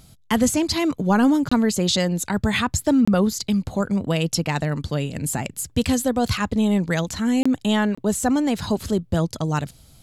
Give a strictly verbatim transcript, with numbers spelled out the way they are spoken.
At the same time, one-on-one conversations are perhaps the most important way to gather employee insights because they're both happening in real time and with someone they've hopefully built a lot of